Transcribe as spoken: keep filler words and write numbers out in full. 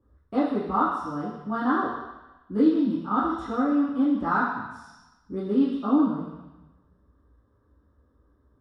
Every box light went out, leaving the auditorium in darkness, relieved only